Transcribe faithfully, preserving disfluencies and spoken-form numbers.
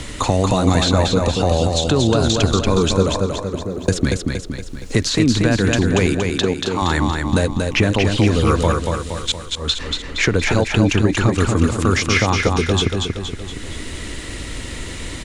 Called by myself at the hall, still less to propose those with me. It seemed better to wait till time, that gentle healer of our should have helped him to recover from the first shock of the discipline.